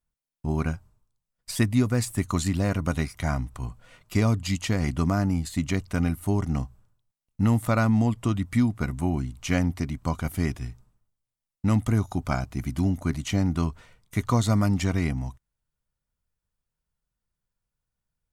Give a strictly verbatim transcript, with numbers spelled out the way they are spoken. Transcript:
Ora, se Dio veste così l'erba del campo, che oggi c'è e domani si getta nel forno, non farà molto di più per voi, gente di poca fede? Non preoccupatevi dunque dicendo che cosa mangeremo,